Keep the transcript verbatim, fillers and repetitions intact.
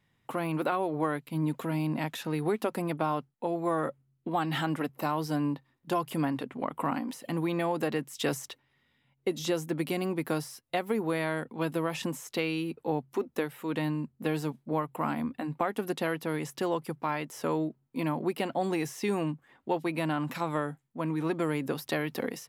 Ukraine, with our work in Ukraine, actually, we're talking about over one hundred thousand documented war crimes. And we know that it's just it's just the beginning, because everywhere where the Russians stay or put their foot in, there's a war crime. And part of the territory is still occupied. So, you know, we can only assume what we're going to uncover when we liberate those territories.